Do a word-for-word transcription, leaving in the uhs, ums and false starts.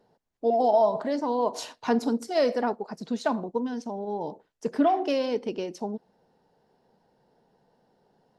어어어. 그래서 반 전체 애들하고 같이 도시락 먹으면서 이제 그런 게 되게 정